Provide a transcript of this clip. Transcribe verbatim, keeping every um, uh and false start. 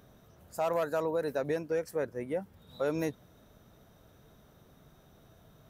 સારવાર ચાલુ કરી ત્યાં બેન તો એક્સપાયર થઈ ગયા. હવે એમની